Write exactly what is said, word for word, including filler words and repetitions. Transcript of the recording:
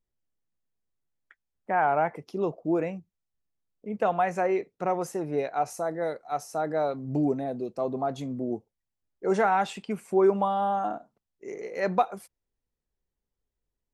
Caraca, que loucura, hein? Então, mas aí, pra você ver, a saga, a saga Buu, né, do tal do Majin Buu, eu já acho que foi uma. É, é ba-